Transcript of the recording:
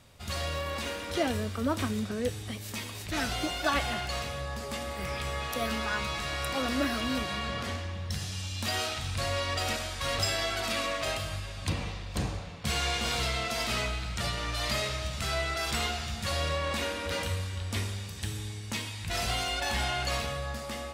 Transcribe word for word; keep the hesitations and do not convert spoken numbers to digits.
之後就咁樣撳佢，真係 good night 啊！正啱，我諗都響完。